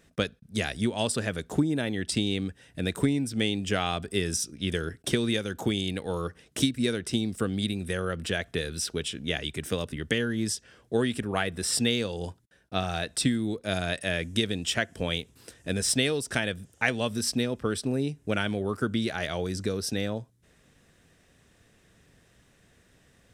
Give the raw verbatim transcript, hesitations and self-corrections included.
But yeah, you also have a queen on your team, and the queen's main job is either kill the other queen or keep the other team from meeting their objectives, which, yeah, you could fill up with your berries, or you could ride the snail uh, to uh, a given checkpoint. And the snail's kind of, I love the snail personally. When I'm a worker bee, I always go snail.